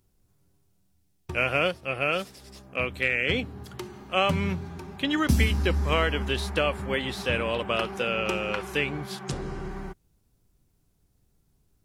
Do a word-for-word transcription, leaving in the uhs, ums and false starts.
Uh-huh, uh-huh. Okay. Um, can you repeat the part of the stuff where you said all about the things?